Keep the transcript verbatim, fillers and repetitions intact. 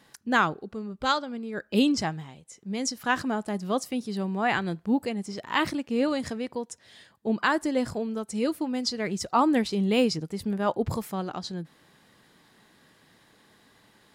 Nou, op een bepaalde manier eenzaamheid. Mensen vragen me altijd, wat vind je zo mooi aan het boek? En het is eigenlijk heel ingewikkeld om uit te leggen, omdat heel veel mensen daar iets anders in lezen. Dat is me wel opgevallen als ze het